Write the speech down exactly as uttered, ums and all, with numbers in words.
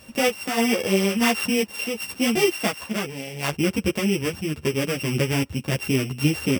Nasi wszystkie wystarczone. Jak ja to pytanie właśnie odpowiadasz, on daje aplikację, gdzie się